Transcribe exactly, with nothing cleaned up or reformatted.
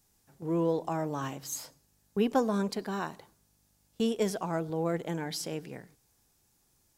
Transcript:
rule our lives. We belong to God. He is our Lord and our Savior.